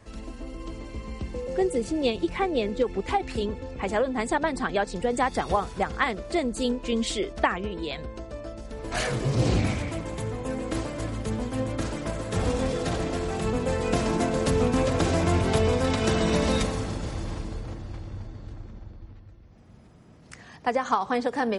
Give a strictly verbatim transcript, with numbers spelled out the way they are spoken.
庚子新年一开年就不太平，海峡论坛下半场邀请专家展望两岸政经军事大预言。大家好，欢迎收看美